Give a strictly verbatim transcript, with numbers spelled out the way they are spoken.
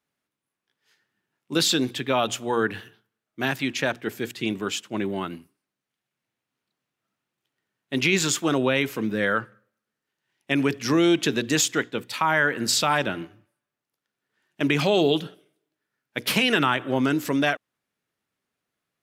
Listen to God's word, Matthew chapter fifteen, verse twenty-one. And Jesus went away from there and withdrew to the district of Tyre and Sidon. And behold, a Canaanite woman from that